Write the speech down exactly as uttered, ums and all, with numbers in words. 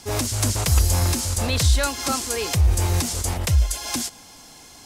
Mission complete.